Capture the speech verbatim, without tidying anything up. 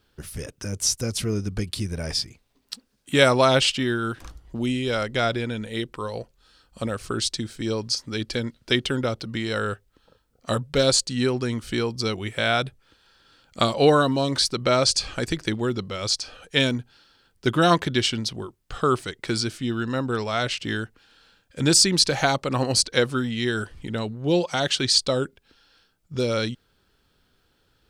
are fit. That's that's really the big key that I see. Yeah, last year we uh, got in in April on our first two fields. They tend they turned out to be our our best yielding fields that we had, uh, or amongst the best. I think they were the best, and the ground conditions were perfect. Because if you remember last year, and this seems to happen almost every year, you know, we'll actually start the